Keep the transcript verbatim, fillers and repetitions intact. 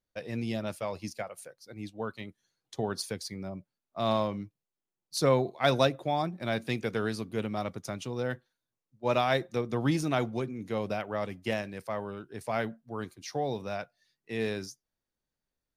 in the N F L he's got to fix, and he's working towards fixing them. Um, so I like Kwon, and I think that there is a good amount of potential there. What I the, the reason I wouldn't go that route again if I were if I were in control of that is